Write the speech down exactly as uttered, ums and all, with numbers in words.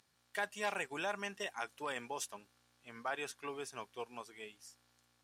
Katia regularmente actúa en Boston, en varios clubes nocturnos gais.